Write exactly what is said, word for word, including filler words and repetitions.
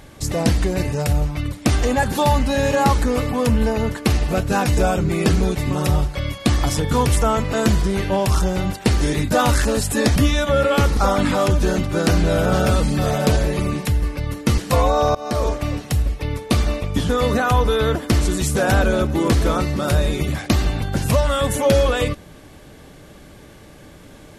Elke dag en ek wonder elke oomblik wat ek daarmee moet maak. As ek opstaan in die oggend, deur die dag is dit lewe raak aanhoudend binne my. Oh, jy nog helder soos die sterre bokant my. Ek wil nou voluit